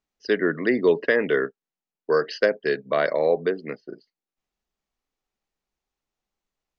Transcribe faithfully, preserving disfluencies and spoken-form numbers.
considered legal tender were accepted by all businesses.